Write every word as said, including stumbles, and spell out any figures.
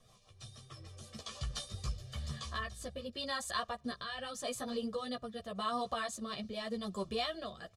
At sa Pilipinas, apat na araw sa isang linggo na pagtatrabaho para sa mga empleyado ng gobyerno at